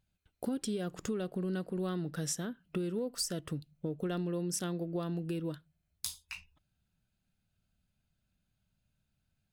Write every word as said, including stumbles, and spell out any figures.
Kkooti yakutuula ku lunaku lwa Mukasa lwe lwokusatu okulamula omusango gwa Mugerwa.